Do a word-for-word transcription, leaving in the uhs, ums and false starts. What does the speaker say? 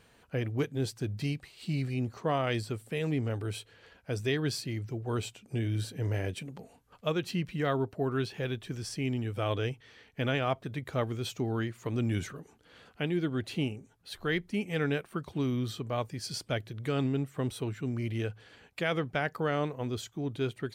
I had witnessed the deep heaving cries of family members as they received the worst news imaginable. Other T P R reporters headed to the scene in Uvalde, and I opted to cover the story from the newsroom. I knew the routine. Scrape the internet for clues about the suspected gunman from social media, gather background on the school district's